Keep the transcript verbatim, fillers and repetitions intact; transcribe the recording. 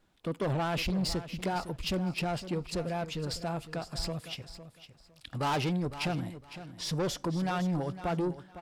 Toto hlášení se týká občanů části obce Vrápče Zastávka a Slavče. Vážení občané, svoz komunálního odpadu